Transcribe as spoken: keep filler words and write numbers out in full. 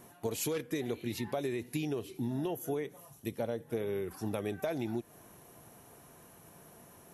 Por suerte, en los principales destinos no fue de carácter fundamental ni mucho.